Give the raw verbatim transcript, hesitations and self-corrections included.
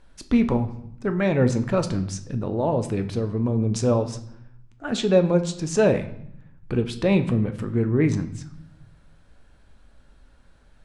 As people, their manners and customs, and the laws they observe among themselves, I should have much to say, but abstain from it for good reasons.